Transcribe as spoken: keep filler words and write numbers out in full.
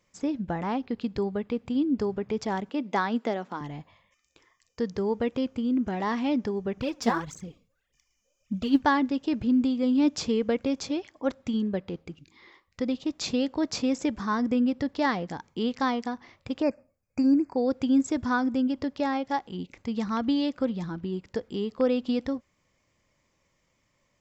से बड़ा है क्योंकि दो बटे तीन दो बटे चार के दाईं तरफ आ रहा है, तो दो बटे तीन बड़ा है दो बटे चार से। डी बार देखिए भिन्न दी गई है छः बटे छः और तीन बटे तीन, तो देखिए छः को छः से भाग देंगे तो क्या आएगा, एक आएगा, ठीक है। तीन को तीन से भाग देंगे तो क्या आएगा, एक, तो यहाँ भी एक और यहाँ भी एक, तो एक और एक ये तो